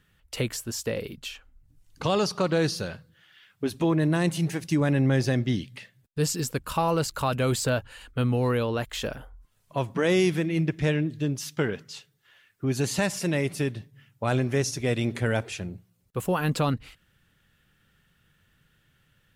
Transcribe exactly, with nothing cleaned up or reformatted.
takes the stage. Carlos Cardoso was born in nineteen fifty-one in Mozambique. This is the Carlos Cardoso Memorial Lecture. Of brave and independent spirit, who was assassinated while investigating corruption. Before Anton...